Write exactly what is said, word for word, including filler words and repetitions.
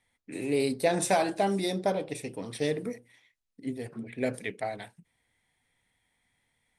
Le echan sal también para que se conserve y después la preparan.